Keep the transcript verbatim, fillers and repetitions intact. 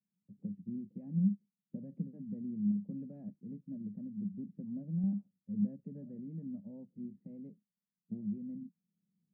التشبيك يعني. فده كده الدليل من كل بقى أسئلتنا اللي كانت بتدور في دماغنا، ده كده دليل إن اه في خالق وجه من